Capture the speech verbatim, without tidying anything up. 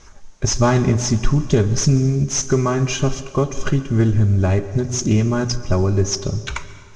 Es war ein Institut der Wissensgemeinschaft Gottfried Wilhelm Leibniz, ehemals Blaue Liste.